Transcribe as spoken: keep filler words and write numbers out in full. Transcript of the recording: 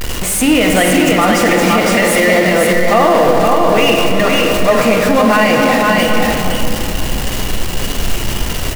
see is like these monsters hit this area and they're like, oh, oh, wait, no, wait, okay, who am I?